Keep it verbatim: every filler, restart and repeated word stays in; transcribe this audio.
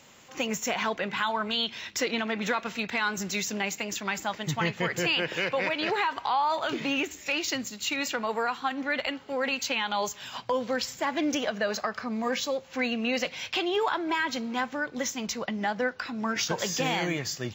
things to help empower me to, you know, maybe drop a few pounds and do some nice things for myself in twenty fourteen. But when you have all of these stations to choose from, over one hundred forty channels, over seventy of those are commercial-free music. Can you imagine never listening to another commercial but again? Seriously.